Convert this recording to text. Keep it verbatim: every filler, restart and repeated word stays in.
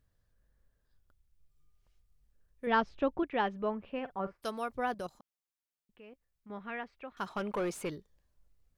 ৰাষ্ট্ৰকূট ৰাজবংশে অষ্টমৰ পৰা দশম লৈকে মহাৰাষ্ট্ৰ শাসন কৰিছিল।